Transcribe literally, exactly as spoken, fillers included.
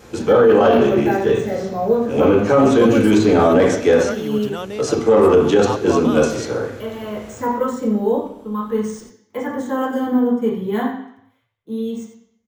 It's very lively these days. And when it comes to introducing our next guest, a superlative just isn't necessary. Se aproximou de uma pessoa, essa pessoa era ganhou na loteria e